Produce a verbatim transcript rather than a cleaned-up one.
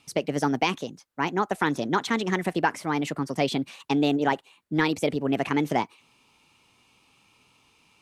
perspective is on the back end, right? Not the front end, not charging one hundred fifty bucks for my initial consultation. And then you're like ninety percent of people never come in for that.